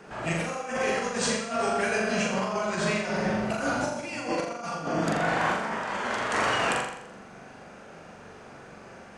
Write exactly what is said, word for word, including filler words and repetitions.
Y cada vez que yo decía algo que él entusiasmaba, él decía, dame un poquito, carajo.